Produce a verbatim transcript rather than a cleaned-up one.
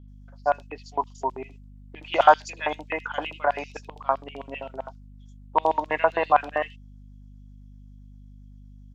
साथ के स्पोर्ट्स को भी, क्योंकि आज के टाइम पे खाली पढ़ाई से तो काम नहीं होने वाला। तो मेरा तो ये मानना है